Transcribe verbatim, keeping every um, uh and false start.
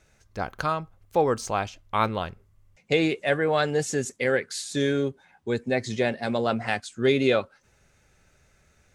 dot com forward slash online. Hey everyone, this is Eric Siu with Next Gen M L M Hacks Radio.